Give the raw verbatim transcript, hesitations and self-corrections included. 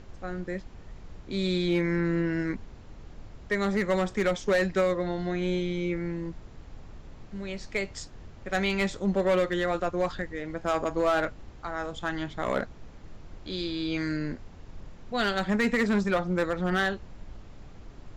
bastantes. Y mmm, tengo así como estilo suelto, como muy muy sketch, que también es un poco lo que lleva al tatuaje, que he empezado a tatuar hace dos años ahora. Y mmm, bueno, la gente dice que es un estilo bastante personal.